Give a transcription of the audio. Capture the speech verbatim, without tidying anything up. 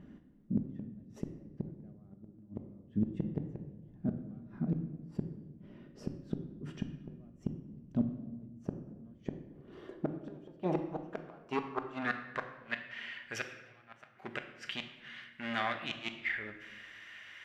Oczywiście godziny no i